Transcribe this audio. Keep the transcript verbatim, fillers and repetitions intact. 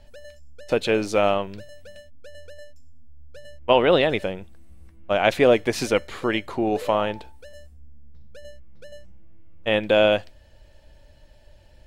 such as, um, well, really anything. Like, I feel like this is a pretty cool find. And, uh,